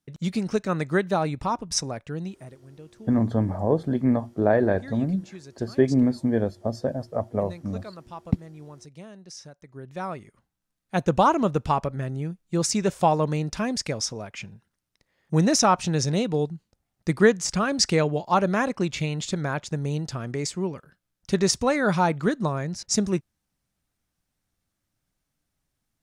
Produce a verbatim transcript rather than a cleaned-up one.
You can click on the grid value pop-up selector in the edit window tool. In unserem Haus liegen noch Bleileitungen, deswegen müssen wir das Wasser erst ablaufen lassen. Click on the pop-up menu once again to set the grid value. At the bottom of the pop-up menu, you'll see the Follow Main Timescale selection. When this option is enabled, the grid's timescale will automatically change to match the main time-based ruler. To display or hide grid lines, simply